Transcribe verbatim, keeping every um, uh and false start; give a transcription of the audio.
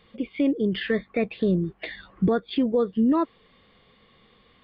Medicine interested him, but he was not